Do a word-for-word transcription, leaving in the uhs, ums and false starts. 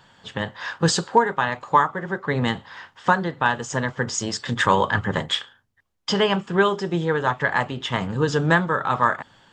Management was supported by a cooperative agreement funded by the Center for Disease Control and Prevention. Today, I'm thrilled to be here with Doctor Abby Cheng, who is a member of our